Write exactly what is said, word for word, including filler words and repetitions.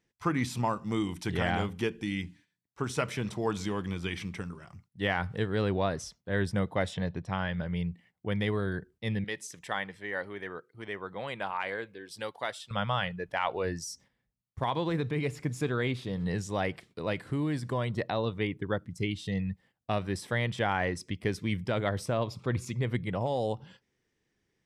pretty smart move to yeah. kind of get the perception towards the organization turned around. Yeah, it really was. There was no question at the time. I mean, when they were in the midst of trying to figure out who they were who they were going to hire, there's no question in my mind that that was probably the biggest consideration, is like like who is going to elevate the reputation of this franchise, because we've dug ourselves a pretty significant hole